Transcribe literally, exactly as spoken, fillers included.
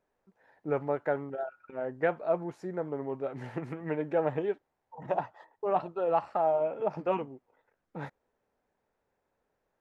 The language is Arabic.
لمّا كان جاب أبو سينا من المد من الجماهير وراح ض راح راح ضربه.